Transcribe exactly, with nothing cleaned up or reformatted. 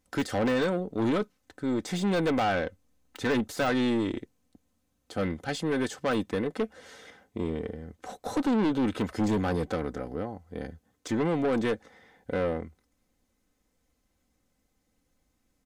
그 전에는 오히려 그 칠십 년대 말 제가 입사하기 전 팔십 년대 초반 이때는 이렇게 예, 포커들도 이렇게 굉장히 많이 했다 그러더라고요. 예. 지금은 뭐 이제 어,